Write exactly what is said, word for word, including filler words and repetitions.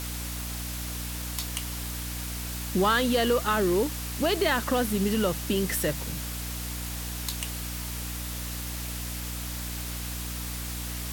One yellow arrow wey dey across the middle of pink circle.